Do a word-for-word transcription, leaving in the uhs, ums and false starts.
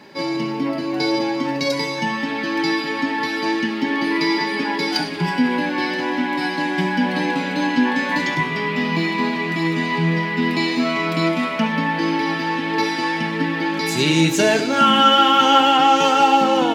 Ці це